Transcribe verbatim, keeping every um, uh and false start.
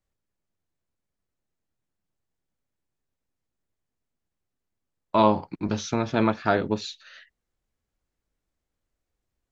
اه بس انا فاهمك حاجه، بص.